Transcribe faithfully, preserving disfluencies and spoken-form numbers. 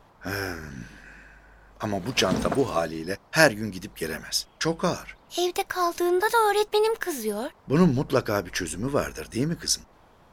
Hmm. Ama bu çanta bu haliyle her gün gidip gelemez. Çok ağır. Evde kaldığında da öğretmenim kızıyor. Bunun mutlaka bir çözümü vardır değil mi kızım?